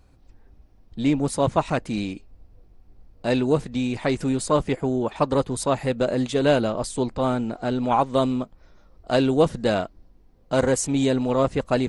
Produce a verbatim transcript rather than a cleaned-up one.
لمصافحة الوفد، حيث يصافح حضرة صاحب الجلالة السلطان المعظم الوفد الرسمي المرافق